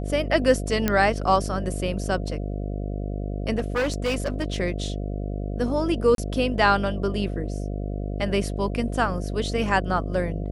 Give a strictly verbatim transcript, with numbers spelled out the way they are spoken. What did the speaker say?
Saint Augustine writes also on the same subject. In the first days of the church, the Holy Ghost came down on believers, and they spoke in tongues which they had not learned.